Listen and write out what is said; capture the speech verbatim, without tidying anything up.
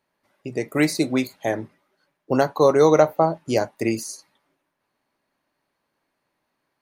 Y de Chrissie Whigham, una coreógrafa y actriz.